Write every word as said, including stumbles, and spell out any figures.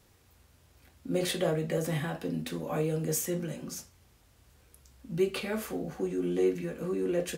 Make sure that it doesn't happen to our younger siblings. Be careful who you live your who you let your